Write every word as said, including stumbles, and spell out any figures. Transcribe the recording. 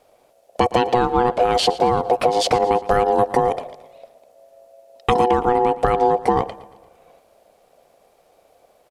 But they don't want to pass it down because it's going to make Bonnie look good. And they don't want to make Bonnie look good.